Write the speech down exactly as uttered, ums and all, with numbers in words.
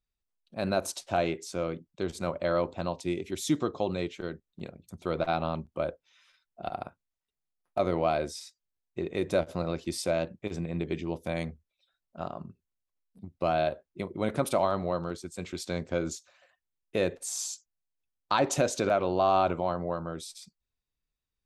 and that's tight. So there's no arrow penalty. If you're super cold natured, you know, you can throw that on, but uh, otherwise it, it definitely, like you said, is an individual thing. Um, but you know, when it comes to arm warmers, it's interesting because it's, I tested out a lot of arm warmers